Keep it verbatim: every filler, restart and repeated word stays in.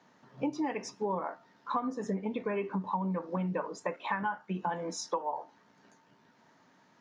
Internet Explorer comes as an integrated component of Windows that cannot be uninstalled.